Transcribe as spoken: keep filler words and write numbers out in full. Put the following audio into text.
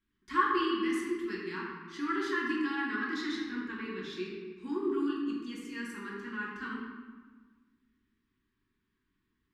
तथापि बेसेंट् वर्या षोडशाधिक नवदशशतं तमे वर्षे होम् रूल् इत्यस्य समर्थनार्थं